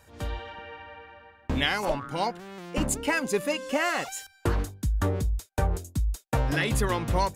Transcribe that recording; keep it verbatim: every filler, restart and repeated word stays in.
Now on Pop, it's Counterfeit Cat. Later on Pop,